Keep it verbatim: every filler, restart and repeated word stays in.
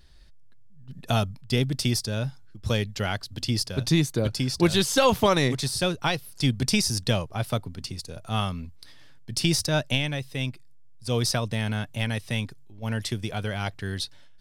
Uh, Dave Bautista, who played Drax, Batista, Batista, Batista, which is so funny. Which is so, I dude, Batista's dope. I fuck with Batista. Um, Batista, and I think Zoe Saldana, and I think one or two of the other actors